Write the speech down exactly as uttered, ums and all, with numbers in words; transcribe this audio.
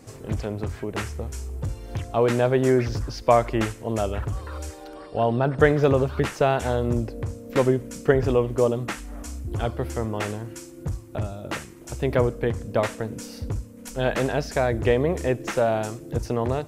in terms of food and stuff. I would never use Sparky on leather. While Matt brings a lot of pizza and Floppy brings a lot of golem, I prefer minor. Uh, I think I would pick Dark Prince. Uh, in S K Gaming, it's, uh, it's an honor